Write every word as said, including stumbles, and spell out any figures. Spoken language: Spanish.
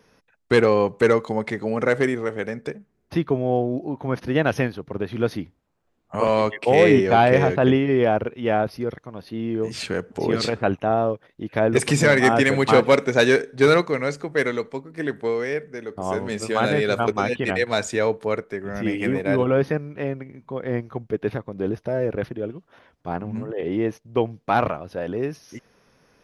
Pero, pero como que como un referee referente. Sí, como, como estrella en ascenso, por decirlo así. Porque Ok, llegó y cada ok, vez ha ok. salido y ha, y ha sido reconocido, Hijo de ha sido pucha. resaltado y cada vez lo Es que ese ponen man tiene más, mucho más. aporte. O sea, yo, yo no lo conozco, pero lo poco que le puedo ver de lo que ustedes No, el man mencionan y es de las una fotos de él tiene máquina. demasiado aporte, weón, en Sí, y vos general. lo ves en, en, co- en competencia cuando él está de referee o algo, pana, uno Ujú. le ve y es Don Parra, o sea, él es Y,